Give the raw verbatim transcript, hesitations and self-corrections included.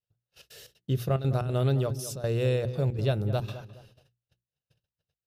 if라는 단어는 역사에 허용되지 않는다.